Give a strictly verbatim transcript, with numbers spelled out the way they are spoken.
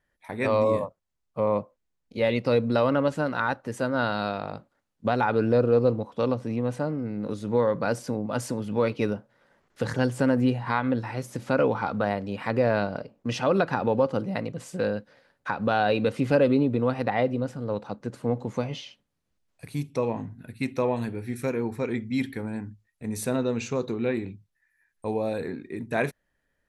الحاجات دي يعني. اه اه. يعني طيب لو انا مثلا قعدت سنة بلعب اللي هي الرياضة المختلطة دي، مثلا اسبوع بقسم ومقسم اسبوعي كده، في خلال السنة دي هعمل هحس بفرق وهبقى يعني حاجة، مش هقول لك هبقى بطل يعني، بس هبقى يبقى في فرق بيني وبين واحد عادي مثلا لو اتحطيت في موقف وحش. اكيد طبعا، اكيد طبعا هيبقى في فرق، وفرق كبير كمان. يعني السنة ده مش وقت قليل. هو ال- انت عارف